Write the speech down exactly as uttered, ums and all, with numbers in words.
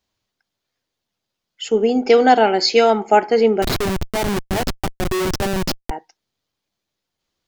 Sovint té una relació amb fortes inversions tèrmiques o ambients de densitat.